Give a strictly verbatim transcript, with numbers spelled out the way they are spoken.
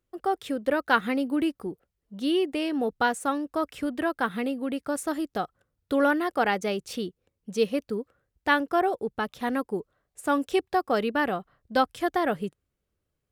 ଙ୍କ କ୍ଷୁଦ୍ର କାହାଣୀଗୁଡ଼ିକୁ ଗି ଦେ ମୋପାସଁଙ୍କ କ୍ଷୁଦ୍ର କାହାଣୀଗୁଡ଼ିକ ସହିତ ତୁଳନା କରାଯାଇଛି, ଯେହେତୁ ତାଙ୍କର ଉପାଖ୍ୟାନକୁ ସଂକ୍ଷିପ୍ତ କରିବାର ଦକ୍ଷତା ରହିଛି ।